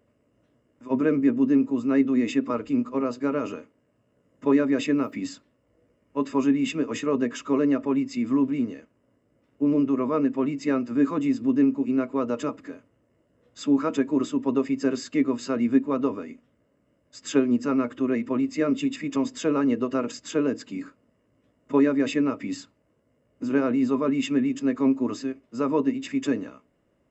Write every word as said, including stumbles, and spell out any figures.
W obrębie budynku znajduje się parking oraz garaże. Pojawia się napis: otworzyliśmy ośrodek szkolenia policji w Lublinie. Umundurowany policjant wychodzi z budynku i nakłada czapkę. Słuchacze kursu podoficerskiego w sali wykładowej. Strzelnica, na której policjanci ćwiczą strzelanie do tarcz strzeleckich. Pojawia się napis: zrealizowaliśmy liczne konkursy, zawody i ćwiczenia.